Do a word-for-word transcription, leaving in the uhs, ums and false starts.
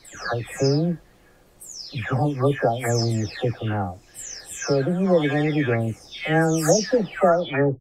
I see. Don't look that way when you stick them out. So this is what we're going to be doing. And let's just start with